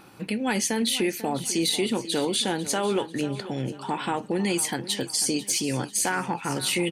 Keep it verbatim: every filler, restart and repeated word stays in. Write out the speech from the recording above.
環境衛生署防治鼠蟲組上週六連同學校管理層巡視慈雲山學校村